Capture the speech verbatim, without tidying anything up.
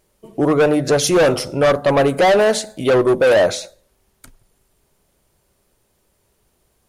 Organitzacions nord-americanes i europees.